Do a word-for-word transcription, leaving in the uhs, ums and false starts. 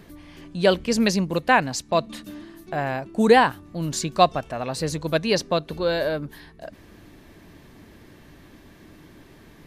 I el que és més important, es pot eh, curar un psicòpata de la seva psicopatia, es pot... Eh,